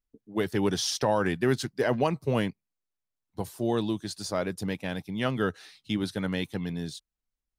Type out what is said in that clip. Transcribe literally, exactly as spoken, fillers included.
with, it would have started. There was at one point before Lucas decided to make Anakin younger, he was going to make him in his